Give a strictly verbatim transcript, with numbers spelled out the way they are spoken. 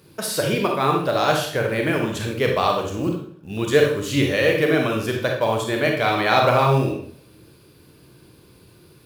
صحیح مقام تلاش کرنے میں الجھن کے باوجود مجھے خوشی ہے کہ میں منزل تک پہنچنے میں کامیاب رہا ہوں۔